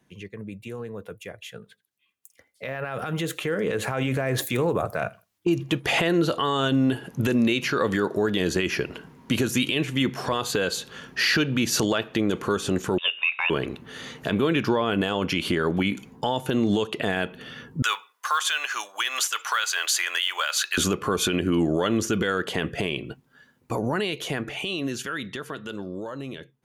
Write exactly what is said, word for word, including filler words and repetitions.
You're going to be dealing with objections. And I'm just curious how you guys feel about that. It depends on the nature of your organization, because the interview process should be selecting the person for what they're doing. I'm going to draw an analogy here. We often look at the person who wins the presidency in the U S is the person who runs the bearer campaign. But running a campaign is very different than running a